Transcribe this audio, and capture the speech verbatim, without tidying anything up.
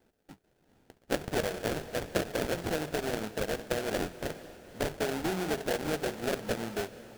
Precedentemente referente dopo un lungo periodo di abbandono.